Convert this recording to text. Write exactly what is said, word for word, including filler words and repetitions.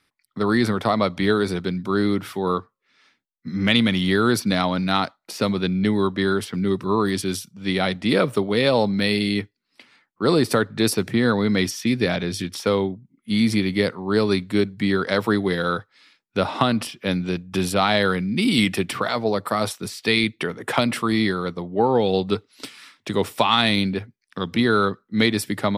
the reason we're talking about beers that have been brewed for many, many years now and not some of the newer beers from newer breweries is the idea of the whale may really start to disappear. And we may see that as it's so easy to get really good beer everywhere. The hunt and the desire and need to travel across the state or the country or the world to go find a beer may just become